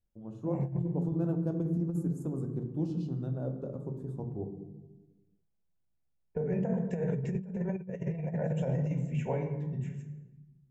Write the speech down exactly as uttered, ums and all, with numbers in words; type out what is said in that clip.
ومشروع تاني المفروض ان انا مكمل فيه بس لسه ما ذاكرتوش عشان انا ابدا اخد فيه خطوه. طب انت كنت كنت انت تقريبا قايل انك عايز مساعدتي في شويه، بتشوف